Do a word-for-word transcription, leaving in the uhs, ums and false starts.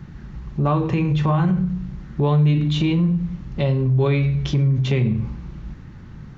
Lau Teng Chuan, Wong Lip Chin, and Boey Kim Cheng.